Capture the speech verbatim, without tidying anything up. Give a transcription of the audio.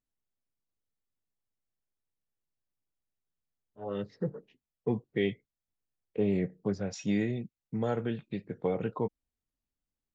Ah, ok. Eh, pues así de Marvel que te puedo recomendar.